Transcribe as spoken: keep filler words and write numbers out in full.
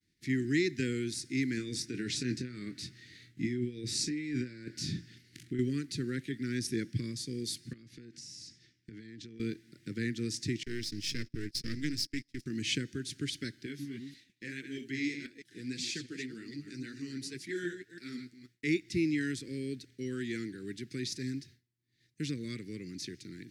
If you read those emails that are sent out, you will see that we want to recognize the apostles, prophets, evangel- evangelists, teachers, and shepherds. So I'm going to speak to you from a shepherd's perspective, mm-hmm. and it will be in the shepherding realm in their homes. If you're um, eighteen years old or younger, would you please stand? There's a lot of little ones here tonight.